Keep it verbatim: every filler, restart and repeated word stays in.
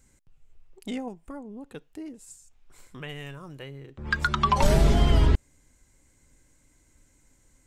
Yo, bro, look at this. Man, I'm dead.